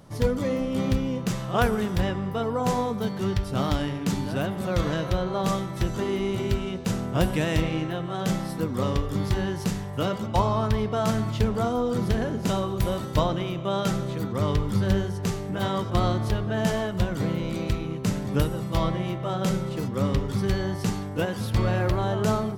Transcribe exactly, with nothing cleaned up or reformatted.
I remember all the good times and forever long to be again amongst the roses, the bonny bunch of roses, oh the bonny bunch of roses, now but a memory, the bonny bunch of roses, that's where I long